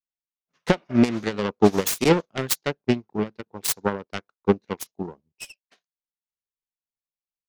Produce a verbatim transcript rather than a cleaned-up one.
Cap membre de la població ha estat vinculat a qualsevol atac contra els colons.